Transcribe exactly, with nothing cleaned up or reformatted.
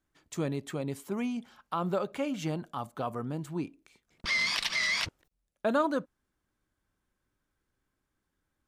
twenty twenty-three on the occasion of Government Week. Another